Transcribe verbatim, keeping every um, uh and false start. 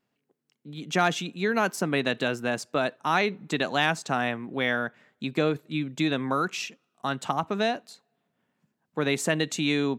Josh, you're not somebody that does this, but I did it last time where you go, you do the merch on top of it, where they send it to you